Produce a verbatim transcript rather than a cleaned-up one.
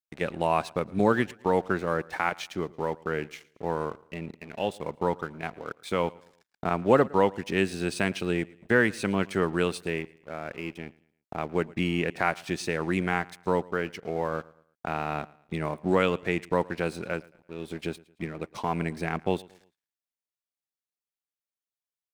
get lost, but mortgage brokers are attached to a brokerage or in, and also a broker network. So um, what a brokerage is is essentially very similar to a real estate uh, agent uh, would be attached to, say, a RE/MAX brokerage or uh, you know, a Royal LePage brokerage. As, as those are just, you know, the common examples.